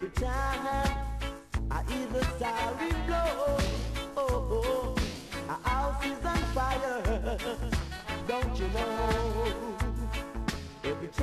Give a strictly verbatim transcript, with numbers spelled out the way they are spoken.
the time. I hear the siren blow. Oh, oh, our house is on fire. Don't you know? Every